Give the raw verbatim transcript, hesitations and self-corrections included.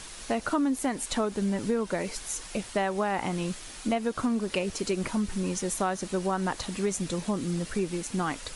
Their common sense told them that real ghosts, if there were any, never congregated in companies the size of the one that had risen to haunt them the previous night.